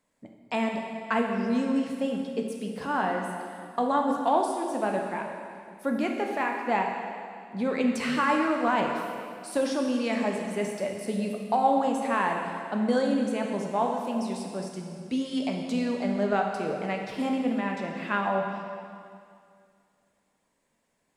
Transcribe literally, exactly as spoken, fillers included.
And I really think it's because, along with all sorts of other crap, forget the fact that your entire life, social media has existed. So you've always had a million examples of all the things you're supposed to be and do and live up to. And I can't even imagine how